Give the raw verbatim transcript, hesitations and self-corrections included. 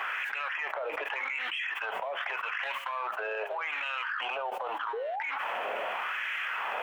de la fiecare câte mingi de basket, de fotbal, de oină, fileu pentru timp.